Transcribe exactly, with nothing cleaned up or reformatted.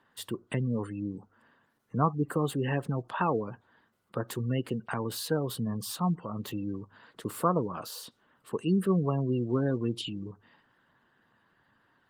to any of you, not because we have no power, but to make ourselves an ensample unto you, to follow us. For even when we were with you,